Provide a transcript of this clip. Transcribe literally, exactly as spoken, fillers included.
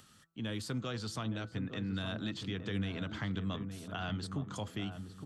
You know, some guys are signed up and, and uh, literally are donating a pound a month. Um, it's called Coffee.